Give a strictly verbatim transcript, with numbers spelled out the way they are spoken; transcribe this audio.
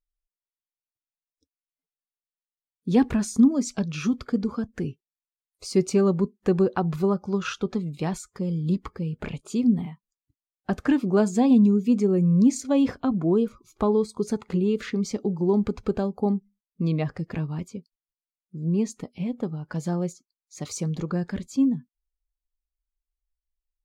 Я проснулась от жуткой духоты. Все тело будто бы обволокло что-то вязкое, липкое и противное. Открыв глаза, я не увидела ни своих обоев в полоску с отклеившимся углом под потолком, ни мягкой кровати. Вместо этого оказалась совсем другая картина.